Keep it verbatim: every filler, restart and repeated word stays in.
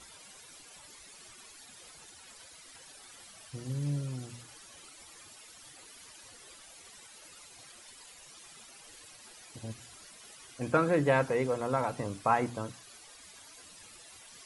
Mm, entonces ya te digo, no lo hagas en Python.